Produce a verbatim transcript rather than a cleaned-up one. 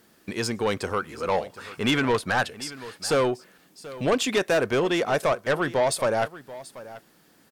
isn't going to hurt you at all, and even most magics. So once you get that ability, I thought every boss fight after